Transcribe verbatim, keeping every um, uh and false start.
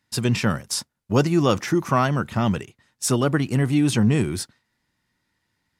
of insurance. Whether you love true crime or comedy, celebrity interviews or news,